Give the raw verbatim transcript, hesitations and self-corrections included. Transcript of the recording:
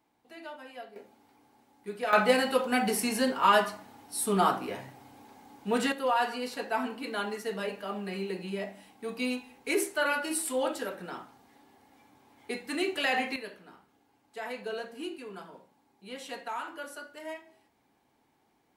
देगा भाई आगे, क्योंकि आद्या ने तो अपना डिसीजन आज सुना दिया है। मुझे तो आज ये शैतान की नानी से भाई कम नहीं लगी है, क्योंकि इस तरह की सोच रखना, इतनी क्लैरिटी रखना, चाहे गलत ही क्यों ना हो, ये शैतान कर सकते हैं,